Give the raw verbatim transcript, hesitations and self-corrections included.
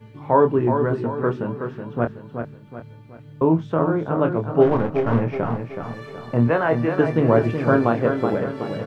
horribly aggressive person. So I, oh sorry, I'm like a bull in a china shop. And then I did this thing where I just turned my hips away.